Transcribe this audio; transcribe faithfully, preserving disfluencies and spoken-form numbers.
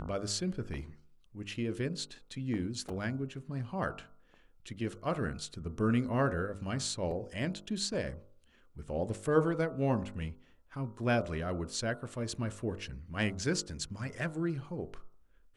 by the sympathy which he evinced to use the language of my heart, to give utterance to the burning ardor of my soul, and to say, with all the fervor that warmed me, how gladly I would sacrifice my fortune, my existence, my every hope,